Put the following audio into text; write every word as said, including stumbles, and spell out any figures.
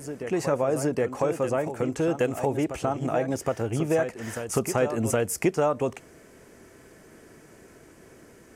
möglicherweise der Käufer sein könnte, denn V W plant ein eigenes Batteriewerk zurzeit in Salzgitter. Dort